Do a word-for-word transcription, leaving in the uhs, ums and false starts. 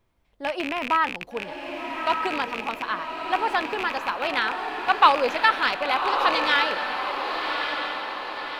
แล้วอีแม่บ้านของคุณเนี่ยก็ขึ้นมาทำความสะอาดแล้วพอฉันขึ้นมาจากสระว่ายน้ำกระเป๋าหลุยส์ฉันก็หายไปแล้วคุณจะทำยังไง